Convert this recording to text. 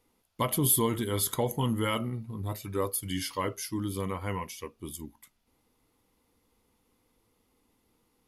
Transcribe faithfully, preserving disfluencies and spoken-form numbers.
Battus sollte erst Kaufmann werden und hatte dazu die Schreibschule seiner Heimatstadt besucht.